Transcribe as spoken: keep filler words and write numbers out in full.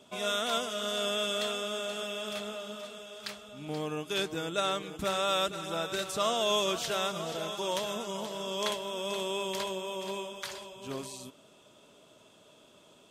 مرغ دلم پر زده تا شهر قم جز